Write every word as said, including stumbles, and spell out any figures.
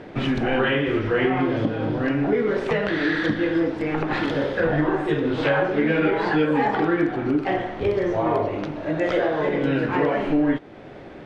Rain, it was raining and then raining. We were seventy, so it went down to the third. You were in the seventies? We got up seventy-three to do. And it is wow. moving. And then it, it, it, it dropped forty.